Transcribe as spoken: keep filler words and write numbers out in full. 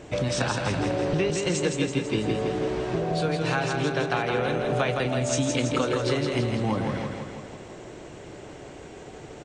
niya sa akin. This is the beauty pill. So it has glutathione, vitamin C and collagen and more.